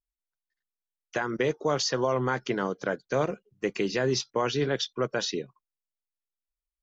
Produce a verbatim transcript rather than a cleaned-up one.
També qualsevol màquina o tractor de què ja disposi l'explotació.